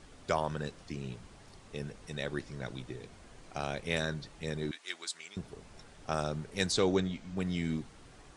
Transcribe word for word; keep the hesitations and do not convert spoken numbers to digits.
dominant theme in in everything that we did, uh, and and it, it was meaningful. Um, and so when you when you